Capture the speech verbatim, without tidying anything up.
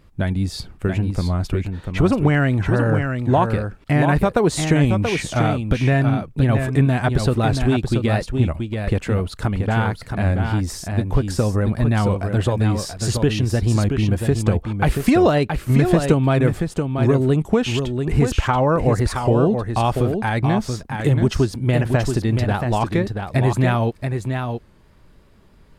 nineties version nineties from last week. From she, last wasn't week. Wearing she wasn't wearing her locket, and locket. I thought that was strange. And I thought that was strange. Uh, but then, uh, but you know, then, in that episode you know, last week, we get, week, you know, we get Pietro's coming Pietro's back, coming and back, he's and the Quicksilver, and, and now there's all these suspicions that he might be Mephisto. I feel like Mephisto might have relinquished his power or his hold off of Agnes, which was manifested into that locket, and is now and is now.